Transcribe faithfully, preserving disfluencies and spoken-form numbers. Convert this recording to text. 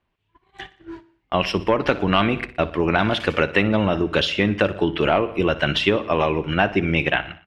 El suport econòmic a programes que pretenguen l'educació intercultural i l'atenció a l'alumnat immigrant.